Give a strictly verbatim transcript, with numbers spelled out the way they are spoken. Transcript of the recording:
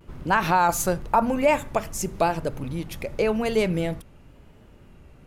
Na raça, a mulher participar da política é um elemento